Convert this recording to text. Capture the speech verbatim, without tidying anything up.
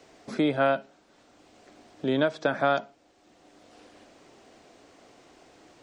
فيها لنفتح